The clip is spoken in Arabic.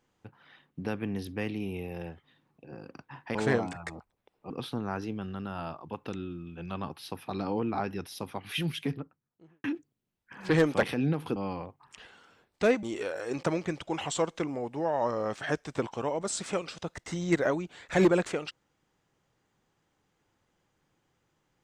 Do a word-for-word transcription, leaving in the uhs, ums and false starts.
ده بالنسبة لي آه، آه، هو فهمتك. اصلا العزيمة ان انا ابطل ان انا اتصفح، لا اقول عادي اتصفح مفيش مشكلة. فهمتك. فيخلينا في خط... اه طيب آه، انت ممكن تكون حصرت الموضوع آه، في حتة القراءة، بس في أنشطة كتير قوي، خلي بالك في أنشطة